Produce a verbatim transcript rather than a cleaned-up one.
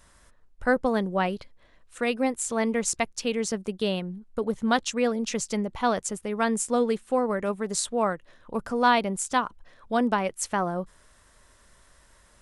Purple and white, fragrant, slender spectators of the game, but with much real interest in the pellets as they run slowly forward over the sward, or collide and stop, one by its fellow.